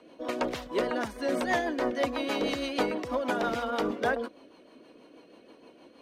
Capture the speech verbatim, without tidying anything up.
یه لحظه زندگی کنم.